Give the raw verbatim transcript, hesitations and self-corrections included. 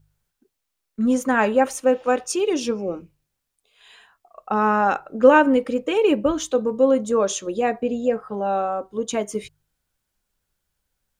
Не знаю, я в своей квартире живу. А, главный критерий был, чтобы было дешево. Я переехала, получается, в